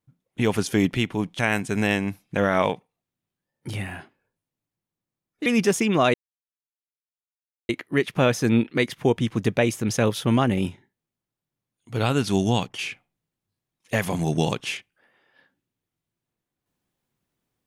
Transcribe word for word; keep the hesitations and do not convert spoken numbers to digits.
he offers food, people chant, and then they're out. Yeah. It really does seem like a rich person makes poor people debase themselves for money. But others will watch. Everyone will watch.